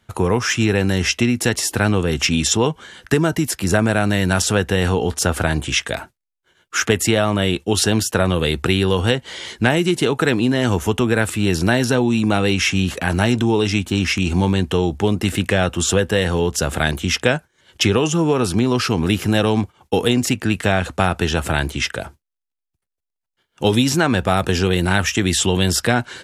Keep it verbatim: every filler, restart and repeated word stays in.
ako rozšírené štyridsaťstranové číslo, tematicky zamerané na svätého otca Františka. V špeciálnej osemstranovej prílohe nájdete okrem iného fotografie z najzaujímavejších a najdôležitejších momentov pontifikátu svätého otca Františka, či rozhovor s Milošom Lichnerom o encyklikách pápeža Františka. O význame pápežovej návštevy Slovenska